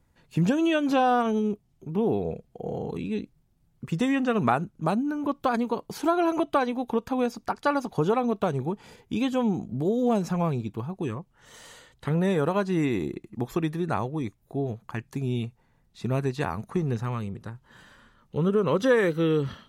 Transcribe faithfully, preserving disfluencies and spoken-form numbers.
김정인 위원장도 어, 이게 비대위원장을 만, 맞는 것도 아니고 수락을 한 것도 아니고 그렇다고 해서 딱 잘라서 거절한 것도 아니고 이게 좀 모호한 상황이기도 하고요. 당내에 여러 가지 목소리들이 나오고 있고 갈등이 진화되지 않고 있는 상황입니다. 오늘은 어제 그